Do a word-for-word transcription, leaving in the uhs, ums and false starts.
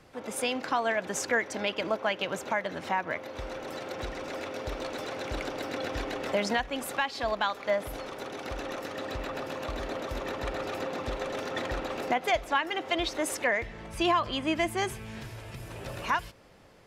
With the same color of the skirt to make it look like it was part of the fabric. There's nothing special about this. That's it. So I'm going to finish this skirt. See how easy this is? Yep.